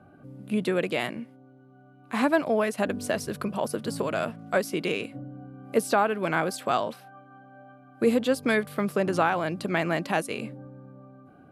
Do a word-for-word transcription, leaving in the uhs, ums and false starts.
You do it again. I haven't always had obsessive compulsive disorder, O C D. It started when I was twelve. We had just moved from Flinders Island to mainland Tassie.